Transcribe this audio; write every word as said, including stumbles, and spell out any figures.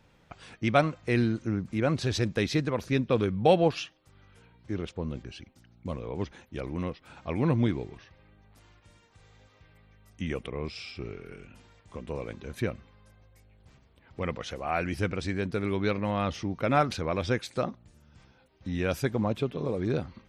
Y van el y van sesenta y siete por ciento de bobos y responden que sí. Bueno, de bobos y algunos algunos muy bobos. Y otros eh, con toda la intención. Bueno, pues se va el vicepresidente del gobierno a su canal, se va a La Sexta y hace como ha hecho toda la vida.